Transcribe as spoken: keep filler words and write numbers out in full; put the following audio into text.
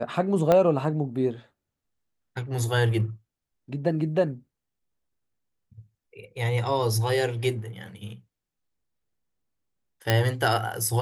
حجمه صغير ولا حجمه كبير؟ حجمه صغير جدا. جدا جدا. يعني اه صغير جدا يعني. فاهم انت؟ صغير